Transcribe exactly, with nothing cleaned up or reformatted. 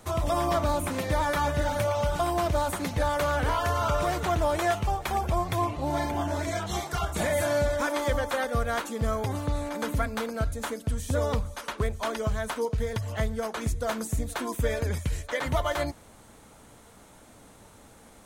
Owó bá sì dára, owó bá sì dára. Wait for no yeah, oh oh oh oh. Wait for no yeah, oh. Have you ever tried all that you know? And you find me nothing seems to show. When all your hands go pale and your wisdom seems to fail. Get it, Baba,